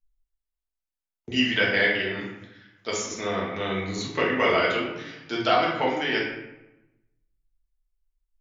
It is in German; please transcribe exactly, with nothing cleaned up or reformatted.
nie wieder hergeben. Das ist eine, eine, eine super Überleitung, denn damit kommen wir jetzt